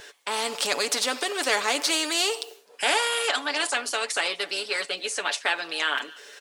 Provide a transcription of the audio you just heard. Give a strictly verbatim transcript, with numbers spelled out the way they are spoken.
And can't wait to jump in with her. Hi, Jamie. Hey, oh my goodness, I'm so excited to be here. Thank you so much for having me on.